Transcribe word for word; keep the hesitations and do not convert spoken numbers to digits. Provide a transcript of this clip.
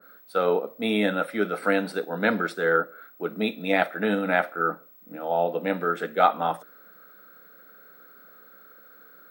So me and a few of the friends that were members there would meet in the afternoon after, you know, all the members had gotten off